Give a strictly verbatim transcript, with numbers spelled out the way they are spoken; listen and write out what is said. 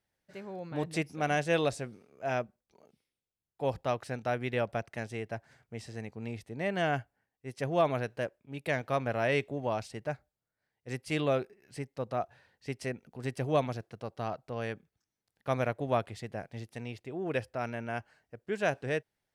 Mutta sitten mä näin sellaisen ää, kohtauksen tai videopätkän siitä, missä se niinku niisti nenää. Sitten se huomasi, että mikään kamera ei kuvaa sitä. Ja sitten silloin, sit tota, sit se, kun sit se huomasi, että tota, toi kamera kuvaakin sitä, niin sitten se niisti uudestaan nenää ja pysähtyi heti.